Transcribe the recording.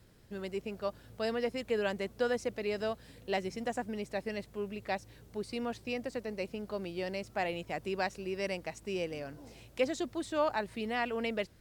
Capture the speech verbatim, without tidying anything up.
noventa y cinco, podemos decir que durante todo ese periodo las distintas administraciones públicas pusimos ciento setenta y cinco millones para iniciativas líder en Castilla y León. Que eso supuso al final una inversión